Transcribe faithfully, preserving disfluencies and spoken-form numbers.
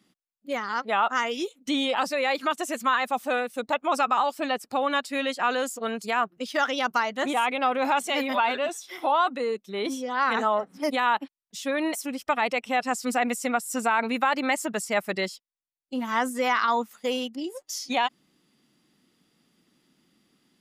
Ja, ja. Hi. Die, also ja, ich mache das jetzt mal einfach für, für Patmos, aber auch für Let's Poe natürlich alles und ja. Ich höre ja beides. Ja, genau, du hörst ja hier beides. Vorbildlich. Ja. Genau. Ja, schön, dass du dich bereit erklärt hast, uns ein bisschen was zu sagen. Wie war die Messe bisher für dich? Ja, sehr aufregend. Ja.